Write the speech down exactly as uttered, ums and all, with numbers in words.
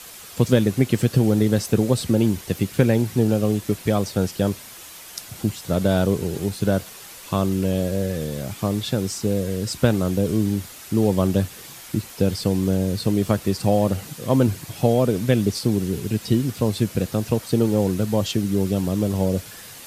fått väldigt mycket förtroende i Västerås, men inte fick förlängt nu när de gick upp i Allsvenskan. Fostrad där och, och, och sådär. Han, eh, han känns eh, spännande, ung, lovande ytter som, eh, som ju faktiskt har, ja, men, har väldigt stor rutin från Superettan trots sin unga ålder, bara tjugo år gammal, men har